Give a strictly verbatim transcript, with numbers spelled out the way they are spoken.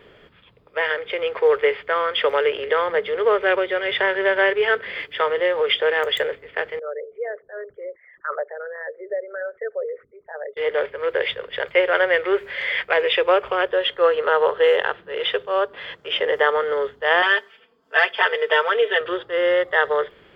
و همچنین کردستان، شمال ایلام و جنوب آذربایجان شرقی و غربی هم شامل هشدار هواشناسی سطح نارنجی هستند که هموطنان عزیز در این مناطق بایستی توجه لازم رو داشته باشند. تهران هم امروز وزش باد خواهد داشت، گاهی مواقع افزایش باد، بیشتر دمان نوزده و کمین دمان نیز امروز به دوازده